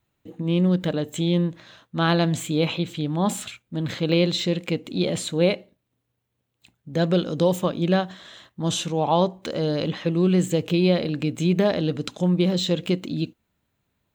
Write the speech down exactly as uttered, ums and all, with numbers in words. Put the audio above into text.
اتنين وتلاتين معلم سياحي في مصر من خلال شركة اي اسواق. ده بالإضافة إلى مشروعات الحلول الذكية الجديدة اللي بتقوم بها شركة اي